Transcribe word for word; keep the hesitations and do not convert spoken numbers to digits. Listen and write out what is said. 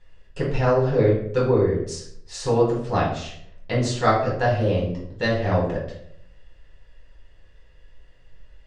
Capel heard the words, saw the flash, and struck at the hand that held it.